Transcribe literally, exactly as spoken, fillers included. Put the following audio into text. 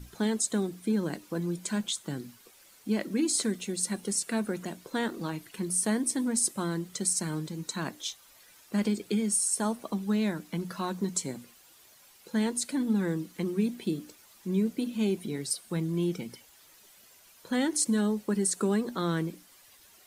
Plants don't feel it when we touch them. Yet researchers have discovered that plant life can sense and respond to sound and touch, that it is self-aware and cognitive. Plants can learn and repeat new behaviors when needed. Plants know what is going on